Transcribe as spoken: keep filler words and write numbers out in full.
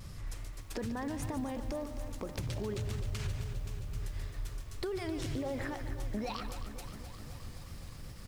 Tu hermano está muerto por tu culpa. Tú le lo dejaste...